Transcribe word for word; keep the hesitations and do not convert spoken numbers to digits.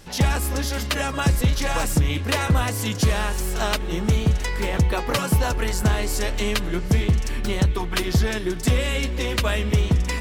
Час, слышишь, прямо сейчас, возьми прямо сейчас, обними крепко, просто признайся им в любви. Нету ближе людей, ты пойми.